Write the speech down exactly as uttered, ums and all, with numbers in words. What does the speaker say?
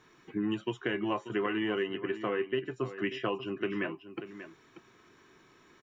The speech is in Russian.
Не спуская глаз с револьвера и не переставая пятиться, вскричал джентльмен.